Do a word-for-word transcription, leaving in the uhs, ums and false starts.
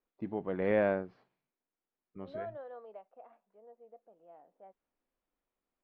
tipo peleas, no sé. No, no, no, mira, que ay, yo no soy de pelear, o sea,